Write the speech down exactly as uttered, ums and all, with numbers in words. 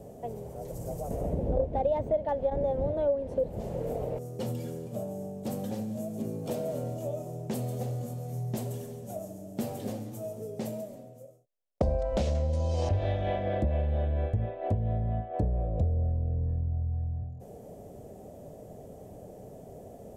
Me gustaría ser campeón del mundo de windsurf.